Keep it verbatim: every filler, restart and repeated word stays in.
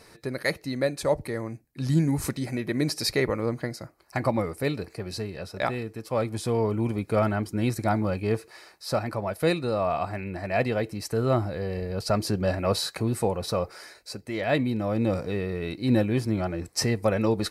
den rigtige mand til opgaven lige nu, fordi han i det mindste skaber noget omkring sig. Han kommer jo i feltet, kan vi se. Altså, ja. det, det tror jeg ikke, vi så Ludovic gøre nærmest den eneste gang mod A G F. Så han kommer i feltet, og, og han, han er de rigtige steder, øh, og samtidig med, at han også kan udfordre. Så, så det er i mine øjne øh, en af løsningerne til, hvordan O B